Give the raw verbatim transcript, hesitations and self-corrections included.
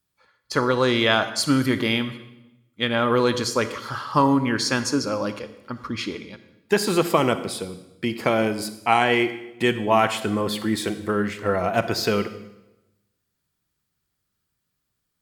to really uh, smooth your game. You know, really just like hone your senses. I like it. I'm appreciating it. This is a fun episode because I did watch the most recent version or uh, episode